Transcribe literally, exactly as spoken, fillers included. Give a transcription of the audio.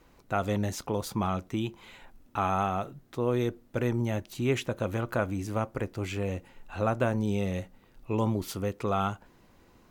tá Venesklo z Malty. A to je pre mňa tiež taká veľká výzva, pretože hľadanie lomu svetla